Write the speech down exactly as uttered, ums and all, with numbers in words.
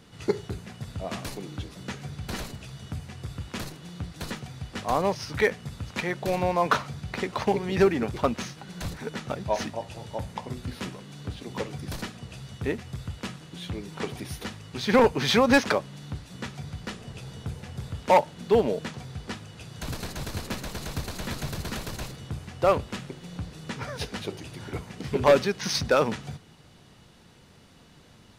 ああ、それでちょっとあのすげえ蛍光のなんか蛍光の緑のパンツあいつあああカルティストだ。後ろカルティスト。え後ろにカルティスト。後ろ後ろですか。あ、どうもダウンちょっと言ってくれ魔術師ダウン。